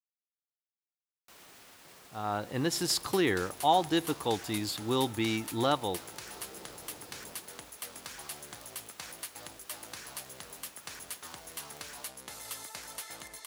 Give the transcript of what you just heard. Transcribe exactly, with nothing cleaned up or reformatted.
Uh, and this is clear, all difficulties will be leveled.